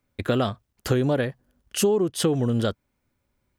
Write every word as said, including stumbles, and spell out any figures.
आयकलां, थंय मरे, चोर उत्सव म्हुणून जाता.